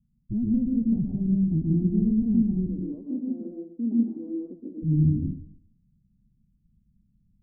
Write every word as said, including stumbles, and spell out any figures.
Answer the questions and Angie will connect you with local pros who match your specific needs.